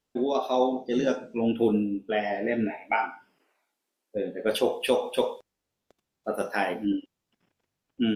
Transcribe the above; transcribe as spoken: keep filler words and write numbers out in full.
รู้ว่าเขาจะเลือกลงทุนแปลเล่มไหนบ้างเออแต่ก็ชกชกชกภาษาไทยอืมอืม